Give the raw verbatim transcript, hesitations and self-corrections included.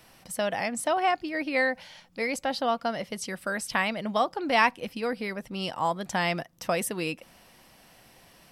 episode. I'm so happy you're here. Very special welcome if it's your first time, and welcome back if you're here with me all the time, twice a week.